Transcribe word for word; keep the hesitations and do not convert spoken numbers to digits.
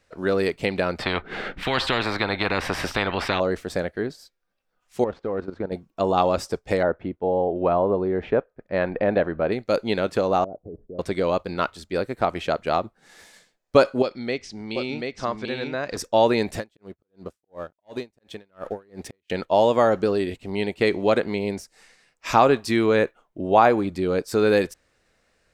Really, it came down to four stores is going to get us a sustainable salary for Santa Cruz. Four stores is going to allow us to pay our people well, the leadership and and everybody, but you know, to allow that pay scale to go up and not just be like a coffee shop job. But what makes me what makes confident me, in that is all the intention we put in before, all the intention in our orientation, all of our ability to communicate what it means, how to do it, why we do it, so that it's